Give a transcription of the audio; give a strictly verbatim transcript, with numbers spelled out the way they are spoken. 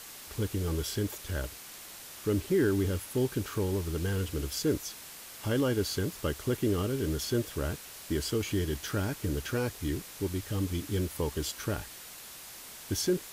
clicking on the Synth tab. From here, we have full control over the management of synths. Highlight a synth by clicking on it in the synth rack. The associated track in the track view will become the in-focus track. The synth